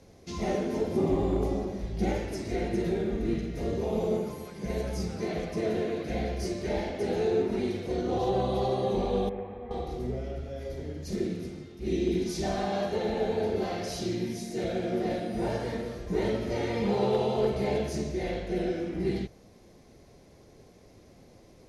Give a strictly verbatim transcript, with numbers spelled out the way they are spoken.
Get together, get together with the Lord. Get together, get together with the Lord. Treat each other like sister and brother when they all get together with